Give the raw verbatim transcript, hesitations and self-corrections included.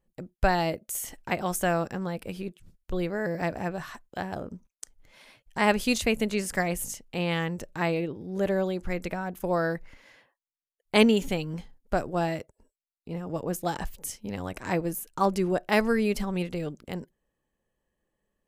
but I also am like a huge believer. I, I have a, uh, I have a huge faith in Jesus Christ, and I literally prayed to God for anything but what, you know, what was left, you know, like I was, I'll do whatever you tell me to do. And